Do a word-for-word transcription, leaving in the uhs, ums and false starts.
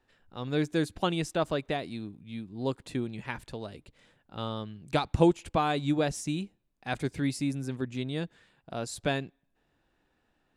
Um, there's there's plenty of stuff like that you you look to and you have to like. Um, got poached by U S C after three seasons in Virginia. Uh, spent